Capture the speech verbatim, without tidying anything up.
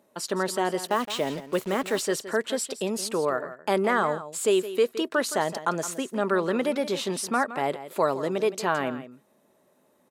Customer satisfaction with mattresses purchased in-store. And now, save fifty percent on the Sleep Number limited edition smart bed for a limited time.